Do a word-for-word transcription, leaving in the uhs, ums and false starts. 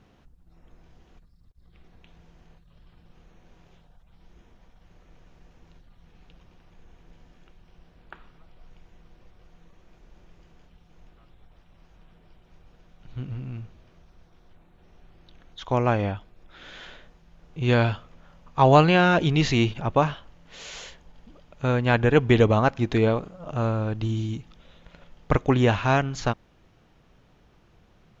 Mm-mm. Sekolah ya. Iya, awalnya ini sih apa eh, nyadarnya beda banget gitu ya eh, di perkuliahan sama